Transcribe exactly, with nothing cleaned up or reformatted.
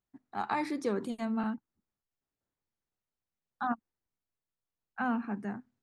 呃，二十九天吗？嗯嗯，好的。